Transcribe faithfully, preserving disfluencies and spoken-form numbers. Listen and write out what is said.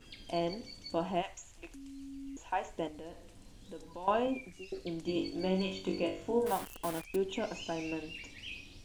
And perhaps because of his high standard, the boy did indeed manage to get full marks on a future assignment.